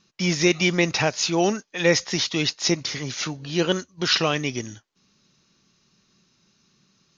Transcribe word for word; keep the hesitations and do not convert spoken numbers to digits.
Die Sedimentation lässt sich durch Zentrifugieren beschleunigen.